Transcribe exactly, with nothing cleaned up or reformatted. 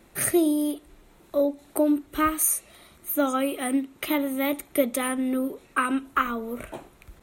chi o gwmpas ddoe yn cerdded gyda nhw am awr.